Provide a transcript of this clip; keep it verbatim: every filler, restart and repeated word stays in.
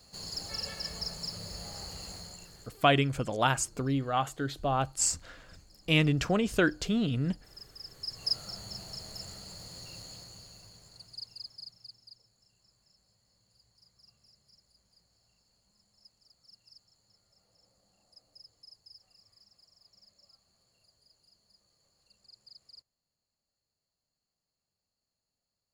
We're fighting for the last three roster spots. And in twenty thirteen,